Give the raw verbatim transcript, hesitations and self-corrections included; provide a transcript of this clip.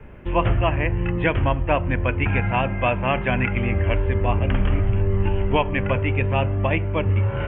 वक्त का है जब ममता अपने पति के साथ बाजार जाने के लिए घर से बाहर निकली। वो अपने पति के साथ बाइक पर थी।